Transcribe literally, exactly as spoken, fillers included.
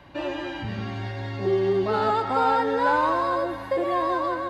Uma palavra